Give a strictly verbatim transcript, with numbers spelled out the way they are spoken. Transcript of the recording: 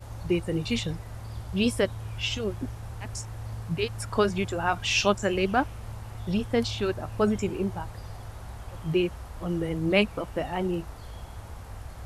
nutrition. Research showed that dates caused you to have shorter labor. Research showed a positive impact of dates on the length of the early